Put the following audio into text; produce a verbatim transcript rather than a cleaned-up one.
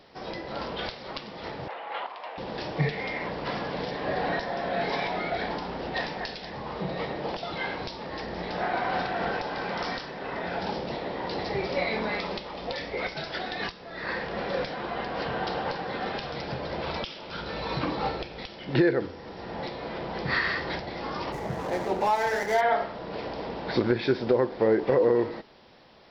Get him. Hey, go bar her, get him. It's a vicious dog fight. Uh oh.